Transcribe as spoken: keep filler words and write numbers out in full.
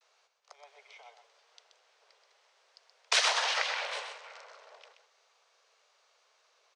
I gotta take a shot.